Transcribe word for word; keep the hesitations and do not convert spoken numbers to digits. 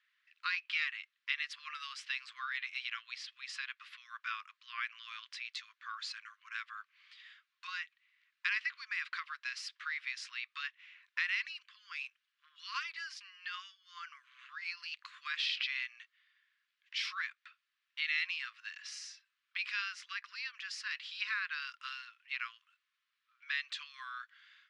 I get it, and it's one of those things where, it, you know, we, we said it before about a blind loyalty to a person or whatever, but, and I think we may have covered this previously, but at any point, why does no one really question Tripp in any of this? Because, like Liam just said, he had a, a you know, mentor